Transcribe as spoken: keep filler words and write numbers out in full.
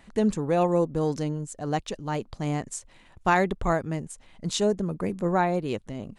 them to railroad buildings, electric light plants, fire departments, and showed them a great variety of things.